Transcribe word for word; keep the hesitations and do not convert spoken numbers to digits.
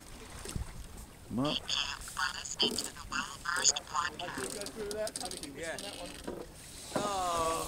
Come on. Listening to the well-versed podcast. Yeah. Oh.